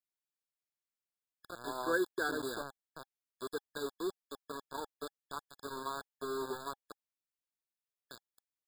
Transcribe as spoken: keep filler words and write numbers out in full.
Great guy.